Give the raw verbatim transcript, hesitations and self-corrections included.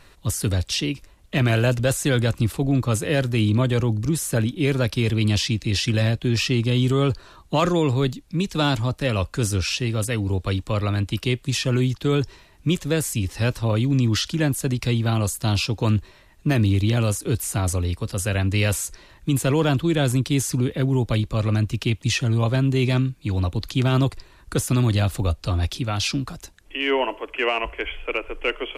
a szövetség. Emellett beszélgetni fogunk az erdélyi magyarok brüsszeli érdekérvényesítési lehetőségeiről, arról, hogy mit várhat el a közösség az európai parlamenti képviselőitől, mit veszíthet, ha a június kilencedikei választásokon nem éri el az öt százalékot az er em dé es. Vince Lóránt újrázni készülő európai parlamenti képviselő a vendégem. Jó napot kívánok! Köszönöm, hogy elfogadta a meghívásunkat. Jó napot kívánok, és szeretettel köszönöm